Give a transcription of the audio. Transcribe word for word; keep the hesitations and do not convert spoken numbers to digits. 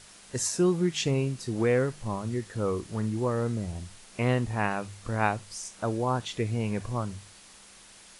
a silver chain to wear upon your coat when you are a man, and have, perhaps, a watch to hang upon it.